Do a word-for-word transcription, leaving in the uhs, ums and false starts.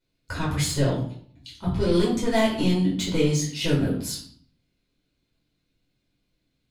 copper still. I'll put a link to that in today's show notes.